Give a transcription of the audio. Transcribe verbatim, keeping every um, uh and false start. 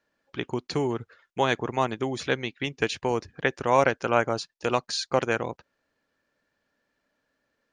Simply Couture - moegurmaanide uus lemmik vintage-pood retro Aarete laegas Deluxe garderoob.